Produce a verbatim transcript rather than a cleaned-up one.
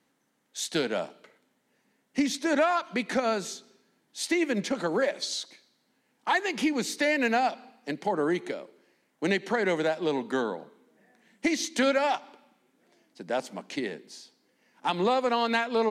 stood up. He stood up because Stephen took a risk. I think he was standing up in Puerto Rico when they prayed over that little girl. He stood up, said, that's my kids. I'm loving on that little